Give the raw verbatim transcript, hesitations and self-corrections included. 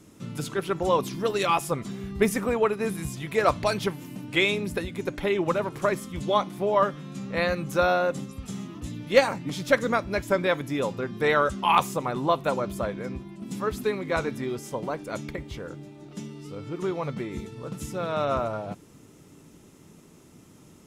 description below. It's really awesome. Basically what it is is you get a bunch of games that you get to pay whatever price you want for, and uh, yeah, you should check them out the next time they have a deal. They're, they are awesome. I love that website. And first thing we got to do is select a picture. So who do we want to be? Let's uh